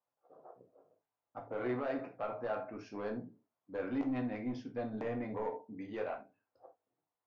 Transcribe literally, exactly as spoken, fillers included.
Aperribaik parte hartu zuen Berlinen egin zuten lehenengo bileran.